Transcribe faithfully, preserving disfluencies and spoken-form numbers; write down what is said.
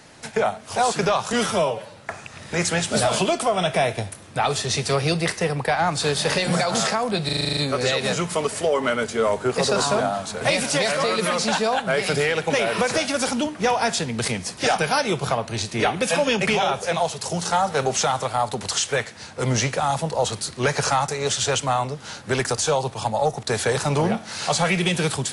Ja, elke dag. Hugo. Niets mis met jou. Het is wel geluk waar we naar kijken. Nou, ze zitten wel heel dicht tegen elkaar aan. Ze, ze geven elkaar ook schouderduwen. Dat is op verzoek van de floor manager ook. Hugo, is dat, dat zo? Ja, even checken. Televisie zo? Nee, ik vind het heerlijk om nee, bij maar weet je wat we gaan doen? Jouw uitzending begint. Je ja. gaat een radioprogramma presenteren. Ja. Je bent gewoon weer een piraat. Hoop, en als het goed gaat, we hebben op zaterdagavond op het gesprek een muziekavond. Als het lekker gaat de eerste zes maanden, wil ik datzelfde programma ook op tv gaan doen. Ja. Als Harry de Winter het goed vindt.